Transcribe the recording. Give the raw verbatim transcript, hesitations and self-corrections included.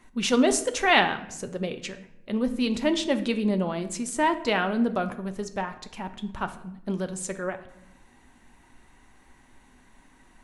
"We shall miss the tram," said the Major, and with the intention of giving annoyance, he sat down in the bunker with his back to Captain Puffin and lit a cigarette.